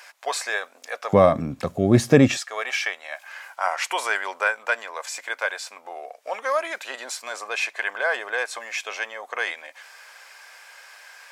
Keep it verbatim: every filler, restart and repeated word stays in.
После этого такого исторического решения, что заявил Данилов, секретарь эс эн бэ о? Он говорит, единственной задачей Кремля является уничтожение Украины.